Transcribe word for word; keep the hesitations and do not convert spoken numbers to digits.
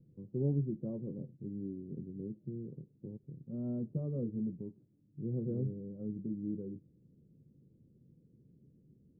So what was your childhood like? Were you into nature or sports? Uh, childhood I was into books. Yeah, really? Yeah, I was a big reader.